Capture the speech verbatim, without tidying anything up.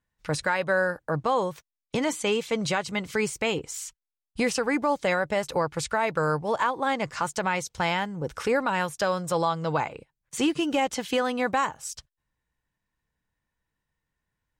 prescriber, or both in a safe and judgment-free space. Your Cerebral therapist or prescriber will outline a customized plan with clear milestones along the way, so you can get to feeling your best.